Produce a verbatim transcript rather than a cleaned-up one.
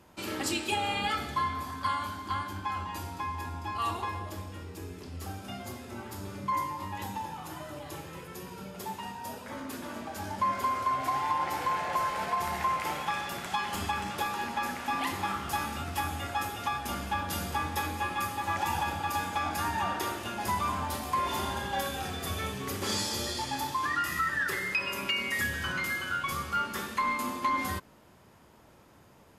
And she, yeah, ah, ah, ah, oh.